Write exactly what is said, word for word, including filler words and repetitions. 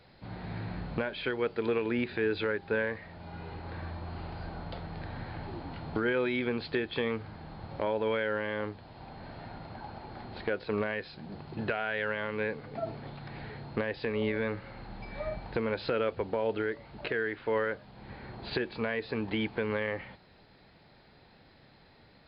Not sure what the little leaf is right there. Real even stitching all the way around. It's got some nice dye around it. Nice and even. So I'm going to set up a baldric carry for it. Sits nice and deep in there.